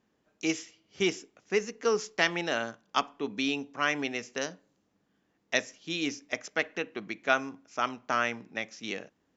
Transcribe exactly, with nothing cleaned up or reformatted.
Is his physical stamina up to being Prime Minister, as he is expected to become some time next year?